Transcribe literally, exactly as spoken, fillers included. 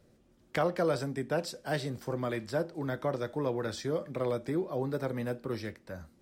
Cal que les entitats hagin formalitzat un acord de col·laboració relatiu a un determinat projecte.